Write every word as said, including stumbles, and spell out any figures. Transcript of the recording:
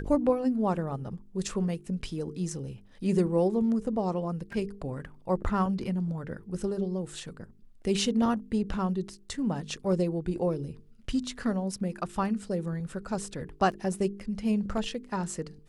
Pour boiling water on them, which will make them peel easily. Either roll them with a bottle on the cake board or pound in a mortar with a little loaf sugar. They should not be pounded too much or they will be oily. Peach kernels make a fine flavoring for custard, but as they contain prussic acid,